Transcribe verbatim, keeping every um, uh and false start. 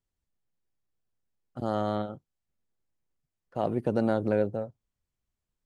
हाँ, काफी खतरनाक लगा था।